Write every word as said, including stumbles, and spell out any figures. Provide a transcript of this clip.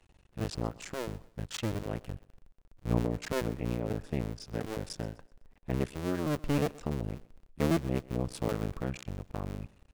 It is not true that she would like it. No more true than any other things that you have said. And if you were to repeat it tonight, it would make no sort of impression upon me.